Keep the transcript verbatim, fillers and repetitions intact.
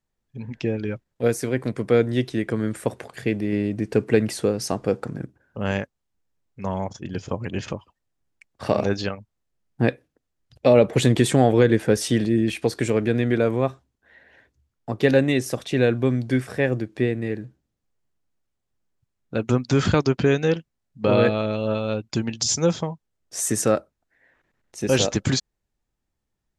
Une galère. Ouais, c'est vrai qu'on peut pas nier qu'il est quand même fort pour créer des, des top lines qui soient sympas quand même. Ouais, non, il est fort, il est fort. Rien Ah, à dire. ouais. Alors la prochaine question, en vrai, elle est facile et je pense que j'aurais bien aimé la voir. En quelle année est sorti l'album Deux frères de P N L? L'album Deux frères de P N L? Ouais, Bah, deux mille dix-neuf, hein. c'est ça, c'est Ouais, ça. j'étais plus